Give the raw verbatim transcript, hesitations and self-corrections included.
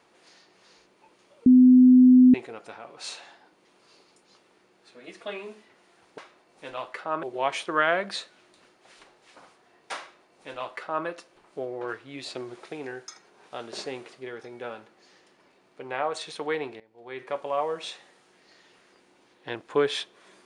thinking of the house. So he's clean, and I'll comment, wash the rags, and I'll comment or use some cleaner on the sink to get everything done. But now it's just a waiting game. We'll wait a couple hours and push